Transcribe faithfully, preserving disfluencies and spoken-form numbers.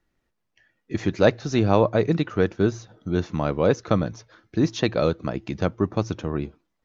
If you'd like to see how I integrate this with my voice commands, please check out my GitHub repository.